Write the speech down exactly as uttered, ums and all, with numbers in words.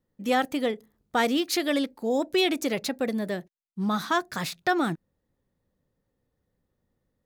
വിദ്യാർത്ഥികൾ പരീക്ഷകളിൽ കോപ്പിയടിച്ച് രക്ഷപ്പെടുന്നത് മഹാകഷ്ടമാണ്.